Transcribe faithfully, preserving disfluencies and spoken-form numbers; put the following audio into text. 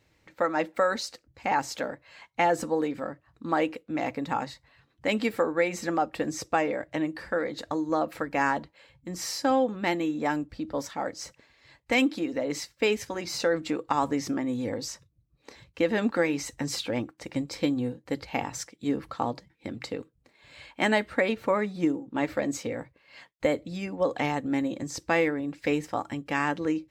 for my first pastor as a believer, Mike McIntosh. Thank you for raising him up to inspire and encourage a love for God in so many young people's hearts. Thank you that he's faithfully served you all these many years. Give him grace and strength to continue the task you've called him to. And I pray for you, my friends here, that you will add many inspiring, faithful, and godly